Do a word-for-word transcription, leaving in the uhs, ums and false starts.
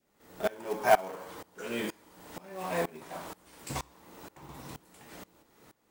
I have no power. Why do I have any power?